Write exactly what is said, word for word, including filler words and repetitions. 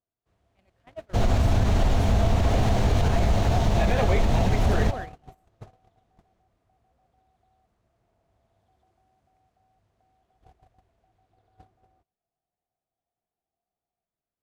and a kind of a I better wait for stories.